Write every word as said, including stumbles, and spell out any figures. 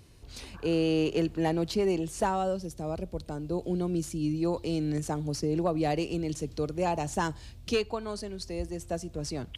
Eh, el, la noche del sábado se estaba reportando un homicidio en San José del Guaviare, en el sector de Arazá. ¿Qué conocen ustedes de esta situación?